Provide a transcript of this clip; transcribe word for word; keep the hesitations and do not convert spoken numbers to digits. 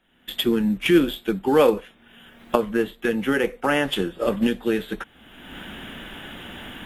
to induce the growth of this dendritic branches of nucleus accumbens.